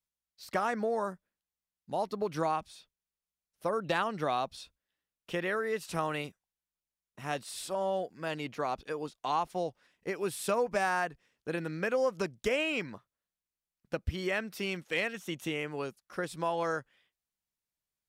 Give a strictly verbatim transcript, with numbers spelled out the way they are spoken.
Sky Moore, multiple drops, third down drops. Kadarius Toney had so many drops. It was awful. It was so bad that in the middle of the game, the P M team, fantasy team with Chris Muller